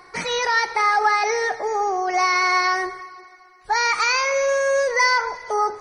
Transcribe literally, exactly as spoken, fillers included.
الآخرة والأولى